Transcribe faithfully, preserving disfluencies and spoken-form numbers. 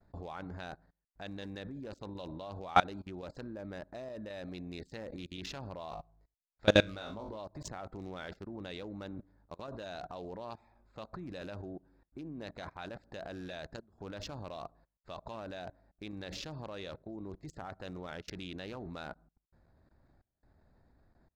عنها أن النبي صلى الله عليه وسلم آلى من نسائه شهرا، فلما مضى تسعة وعشرون يوما غدا أو راح، فقيل له: إنك حلفت ألا تدخل شهرا، فقال: إن الشهر يكون تسعة وعشرين يوما.